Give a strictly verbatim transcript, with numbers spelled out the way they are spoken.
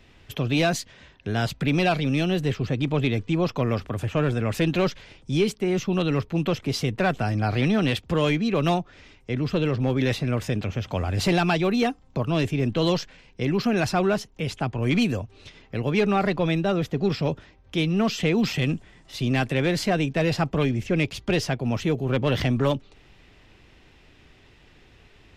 Estos días las primeras reuniones de sus equipos directivos con los profesores de los centros, y este es uno de los puntos que se trata en las reuniones: prohibir o no el uso de los móviles en los centros escolares. En la mayoría, por no decir en todos, el uso en las aulas está prohibido. El Gobierno ha recomendado este curso que no se usen sin atreverse a dictar esa prohibición expresa, como sí ocurre, por ejemplo,